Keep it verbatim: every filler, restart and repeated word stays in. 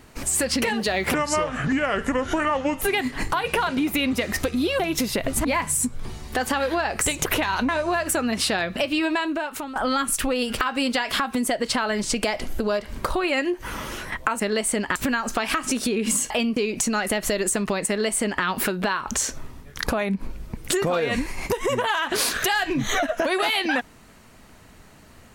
Such an in-joke. Can I, yeah, can I point out once again? I can't use the in-jokes, but you data shit. Yes. That's how it works. Dicta can. How it works on this show. If you remember from last week, Abby and Jack have been set the challenge to get the word coin as a listen as pronounced by Hattie Hughes into tonight's episode at some point, so listen out for that. Coin. Coin. Done. We win.